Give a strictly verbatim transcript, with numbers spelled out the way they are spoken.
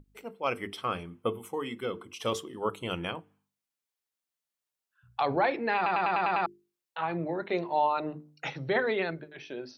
taking up a lot of your time, but before you go, could you tell us what you're working on now? Uh, right now, I'm working on a very ambitious